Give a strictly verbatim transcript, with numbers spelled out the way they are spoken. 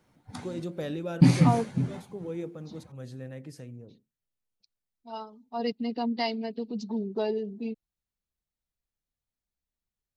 कोई जो पहली बार में और करेगा उसको वही अपन को समझ लेना है कि सही है वो। हाँ, और इतने कम टाइम में तो कुछ गूगल भी